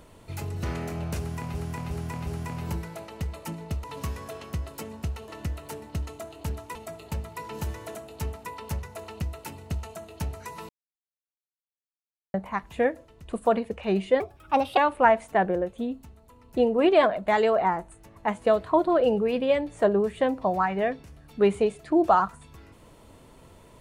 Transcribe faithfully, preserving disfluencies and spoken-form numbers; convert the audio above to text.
Texture to fortification and shelf life stability. Ingredient value adds as your total ingredient solution provider with its toolbox.